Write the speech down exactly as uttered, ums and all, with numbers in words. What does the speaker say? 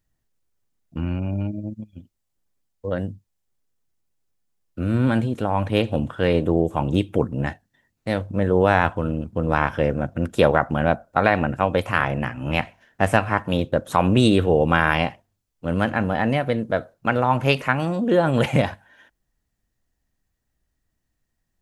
อืมเออ อืมอันที่ลองเทคผมเคยดูของญี่ปุ่นนะเนี่ยไม่รู้ว่าคุณคุณวาเคยแบบมันเกี่ยวกับเหมือนแบบตอนแรกเหมือนเข้าไปถ่ายหนังเนี่ยแล้วสักพักมีแบบซอมบี้โผล่มาเนี่ยเหมือนมันอันเหมือนอันเนี้ยเป็นแบบมันลองเทคทั้งเรื่องเลยอะ